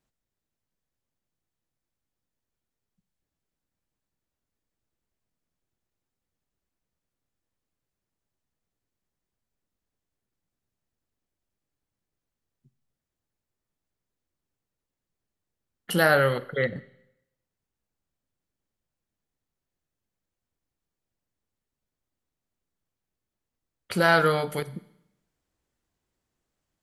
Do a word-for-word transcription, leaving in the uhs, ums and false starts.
Claro que claro, pues